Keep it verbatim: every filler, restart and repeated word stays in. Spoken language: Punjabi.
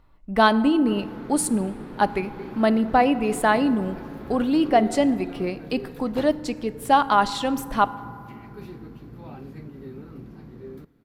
ਗਾਂਧੀ ਨੇ ਉਸ ਨੂੰ ਅਤੇ ਮਨੀਭਾਈ ਦੇਸਾਈ ਨੂੰ ਉਰਲੀ ਕੰਚਨ ਵਿਖੇ ਇੱਕ ਕੁਦਰਤ ਚਿਕਿਤਸਾ ਆਸ਼ਰਮ ਸਥਾਪਿਤ